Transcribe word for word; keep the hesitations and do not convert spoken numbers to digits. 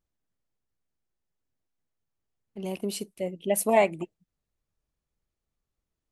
اللي هتمشي ت- تلسوعك دي.